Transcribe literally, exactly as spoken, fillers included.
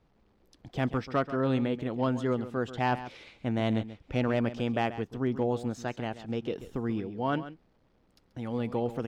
Kemper struck early, making it one zero in the first half, and then Panorama came back with three goals in the second half to make it three one. The only goal for the